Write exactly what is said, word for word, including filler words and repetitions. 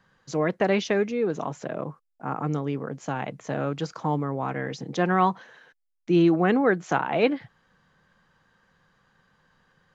resort that I showed you is also uh, on the leeward side. So just calmer waters in general. The windward side